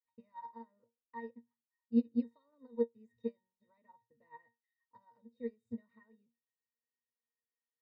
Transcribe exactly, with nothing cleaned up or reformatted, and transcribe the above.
Yeah, um, I you you fall in love with these kids right off the bat. Uh, I'm curious to know how you